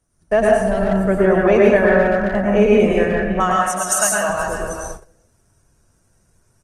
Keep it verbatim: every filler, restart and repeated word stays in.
best known for their Wayfarer and Aviator lines of sunglasses.